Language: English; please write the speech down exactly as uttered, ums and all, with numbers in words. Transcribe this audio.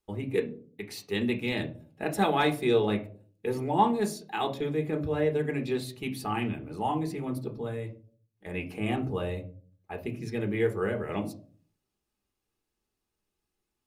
Well, he could extend again. That's how I feel like as long as Altuve can play, they're gonna just keep signing him. As long as he wants to play and he can play, I think he's gonna be here forever. I don't